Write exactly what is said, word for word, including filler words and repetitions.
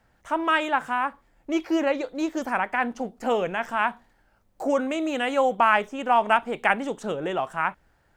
ทำไมล่ะคะนี่คือนี่คือสถานการณ์ฉุกเฉินนะคะคุณไม่มีนโยบายที่รองรับเหตุการณ์ที่ฉุกเฉินเลยเหรอคะ